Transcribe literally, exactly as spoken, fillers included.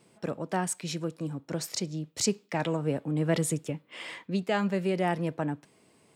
pro otázky životního prostředí při Karlově univerzitě. Vítám ve vědárně pana